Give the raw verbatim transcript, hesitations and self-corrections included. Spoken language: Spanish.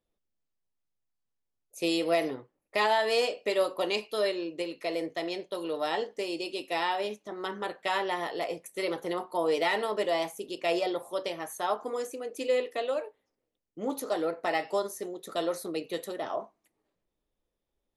Sí, bueno, cada vez, pero con esto del, del calentamiento global, te diré que cada vez están más marcadas las, las extremas. Tenemos como verano, pero así que caían los jotes asados, como decimos en Chile, del calor. Mucho calor, para Conce mucho calor, son veintiocho grados.